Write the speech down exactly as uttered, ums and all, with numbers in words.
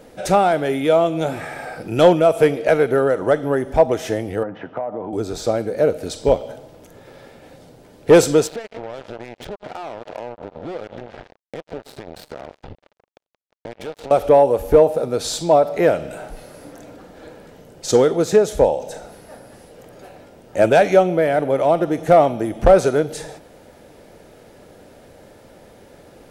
At the time, a young, know-nothing editor at Regnery Publishing here in Chicago who was assigned to edit this book. His mistake was that he took out all the good, interesting stuff and just left all the filth and the smut in. So it was his fault. And that young man went on to become the president